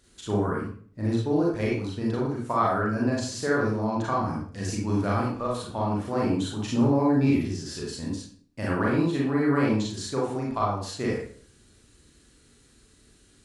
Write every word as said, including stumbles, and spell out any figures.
story, and his bullet pate was bent over the fire an unnecessarily long time as he blew valiant puffs upon the flames which no longer needed his assistance, and arranged and rearranged the skillfully piled stick.